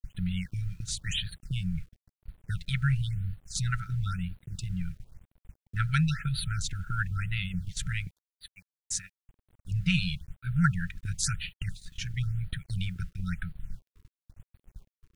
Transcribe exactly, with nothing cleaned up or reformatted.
to me, O auspicious king. But Ibrahim, son of Omani, continued, Now when the housemaster heard my name, he sprang to his feet and said, Indeed, I wondered that such gifts should belong to any but the like of them.